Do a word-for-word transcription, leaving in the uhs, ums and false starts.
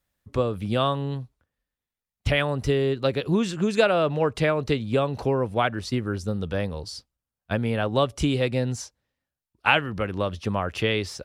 of young, talented, like who's who's got a more talented young core of wide receivers than the Bengals? I mean, I love T. Higgins. Everybody loves Jamar Chase.